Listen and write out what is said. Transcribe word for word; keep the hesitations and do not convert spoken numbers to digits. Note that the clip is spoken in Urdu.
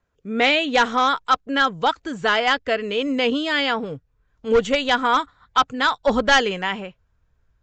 میں یہاں اپنا وقت ضائع کرنے نہیں آیا ہوں! مجھے یہاں اپنا عہدہ لینا ہے۔